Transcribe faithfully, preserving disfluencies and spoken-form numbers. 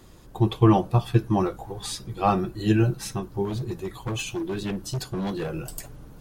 Contrôlant parfaitement la course, Graham Hill s'impose et décroche son deuxième titre mondial.